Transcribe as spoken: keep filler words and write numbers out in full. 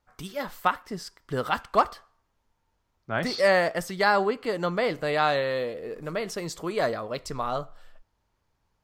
det er faktisk blevet ret godt. Nice. Det er, altså jeg er jo ikke normalt, når jeg, øh, normalt så instruerer jeg jo rigtig meget.